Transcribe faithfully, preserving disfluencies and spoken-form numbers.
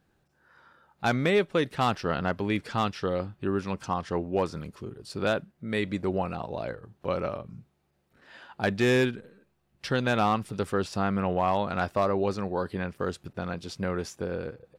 I may have played Contra, and I believe Contra, the original Contra, wasn't included. So that may be the one outlier. But um, I did turn that on for the first time in a while, and I thought it wasn't working at first, but then I just noticed the